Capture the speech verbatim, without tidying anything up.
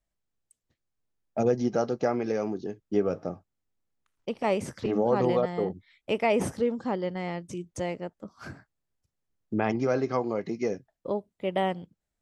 अगर जीता तो क्या मिलेगा मुझे ये बता। एक आइसक्रीम खा रिवॉर्ड होगा लेना तो है। एक आइसक्रीम खा लेना यार, जीत जाएगा तो। महंगी वाली खाऊंगा, ठीक है। Okay done.